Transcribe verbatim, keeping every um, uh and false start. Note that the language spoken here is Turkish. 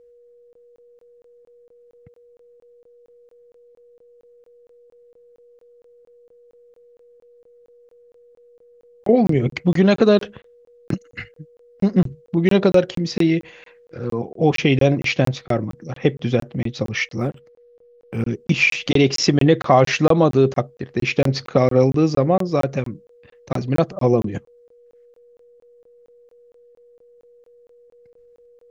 Olmuyor. Bugüne kadar bugüne kadar kimseyi e, o şeyden işten çıkarmadılar. Hep düzeltmeye çalıştılar. E, iş gereksinimini karşılamadığı takdirde işten çıkarıldığı zaman zaten tazminat alamıyor.